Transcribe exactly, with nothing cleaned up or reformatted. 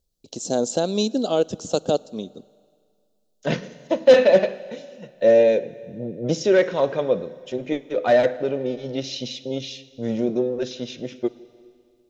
Peki sen sen miydin, artık sakat mıydın? Ee, bir süre kalkamadım. Çünkü ayaklarım iyice şişmiş, vücudum da şişmiş.